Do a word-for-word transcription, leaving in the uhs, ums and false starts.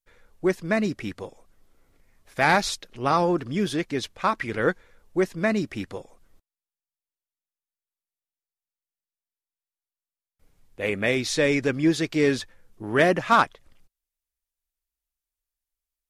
with many people. Fast, loud music is popular with many people. They may say the music is red hot.